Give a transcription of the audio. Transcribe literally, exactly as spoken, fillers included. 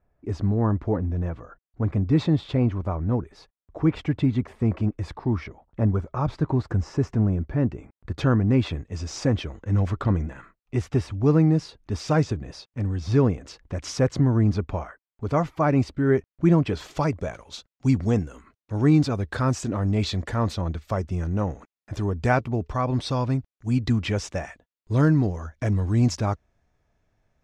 is more important than ever. When conditions change without notice, quick strategic thinking is crucial, and with obstacles consistently impending, determination is essential in overcoming them. It's this willingness, decisiveness, and resilience that sets Marines apart. With our fighting spirit, we don't just fight battles, we win them. Marines are the constant our nation counts on to fight the unknown, and through adaptable problem solving, we do just that. Learn more at marines dot com.